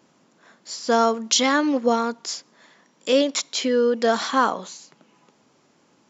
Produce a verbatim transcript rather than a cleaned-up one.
So Jem walked into the house.